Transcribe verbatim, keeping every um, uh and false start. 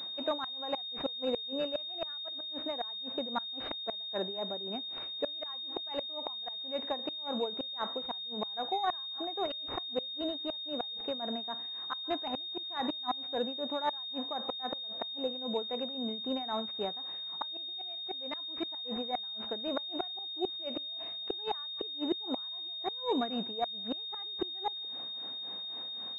ये तो हम आने वाले एपिसोड में देखेंगे, लेकिन यहाँ पर भाई उसने राजीव के दिमाग में शक पैदा कर दिया बरी ने, क्योंकि राजीव को पहले तो वो कांग्रेचुलेट करती है और बोलती है कि आपको शादी मुबारक हो, और आपने तो एक साल वेट भी नहीं किया अपनी वाइफ के मरने का, आपने पहले से शादी अनाउंस कर दी। तो थोड़ा राजीव को अटपटा तो लगता है, लेकिन वो बोलता है कि भाई नीति ने अनाउंस किया था और नीति ने मेरे से बिना पूछे सारी चीजें अनाउंस कर दी। वहीं पर वो पूछ लेती है कि भाई आपकी बीवी को मारा गया था या वो मरी थी। अब ये सारी चीजें ना